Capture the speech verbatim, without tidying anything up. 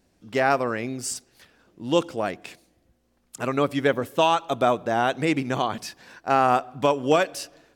gatherings look like? I don't know if you've ever thought about that, maybe not, uh, but what